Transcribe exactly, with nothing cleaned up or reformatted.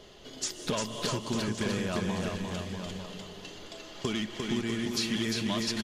স্তব্ধ করে দেয় আমার ফরিদপুরের ঝিলের মাঝখানে